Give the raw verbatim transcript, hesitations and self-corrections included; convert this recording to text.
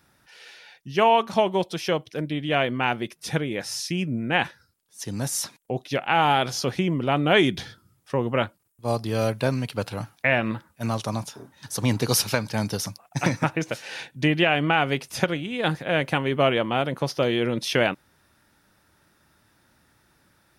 Jag har gått och köpt en D J I Mavic tre Sinne. Sinnes. Och jag är så himla nöjd. Fråga på det. Vad gör den mycket bättre då? Än? Än allt annat. Som inte kostar femtioen tusen. Just det. D J I Mavic tre kan vi börja med. Den kostar ju runt tjugoett.